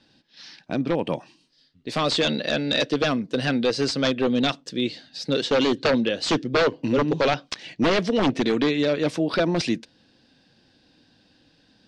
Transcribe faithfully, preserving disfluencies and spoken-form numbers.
En bra dag. Det fanns ju en, en, ett event, en händelse som ägde rum i natt. Vi snurrade lite om det. Super Bowl, var du uppe och kolla? Nej, jag var inte det och det, jag, jag får skämmas lite.